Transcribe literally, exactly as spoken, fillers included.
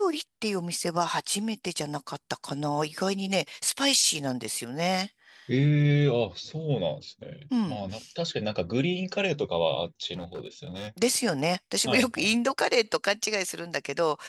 りっていうお店は初めてじゃなかったかな。意外にね、スパイシーなんですよね。ええ、あ、そうなんですね。うん。まあ、な、確かになんかグリーンカレーとかはあっちの方ですよね。ですよね。私もはい、よくはい。インドカレーと勘違いするんだけど、